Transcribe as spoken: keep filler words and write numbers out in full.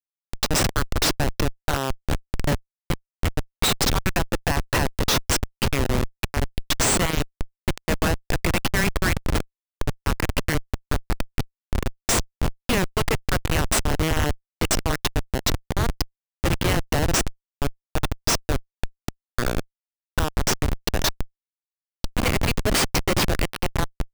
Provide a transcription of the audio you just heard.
just from a perspective of and she's talking about the backpack that she's carrying, and she's saying, you know what, I'm going to carry three, I'm not going to carry three. You know, looking from the outside in, it's more challenging. But again, that is